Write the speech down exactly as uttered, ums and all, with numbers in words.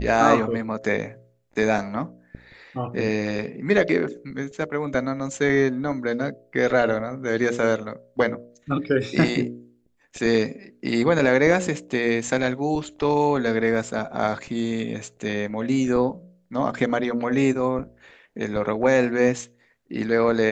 Ya Ah, ellos ok, mismos te, te dan, ¿no? ok. Eh, y mira que esa pregunta, no, no sé el nombre, ¿no? Qué raro, ¿no? Debería saberlo. Bueno, Ok. y, sí, y bueno, le agregas este, sal al gusto, le agregas a, a ají este, molido, ¿no? Ají amarillo molido, eh, lo revuelves y luego le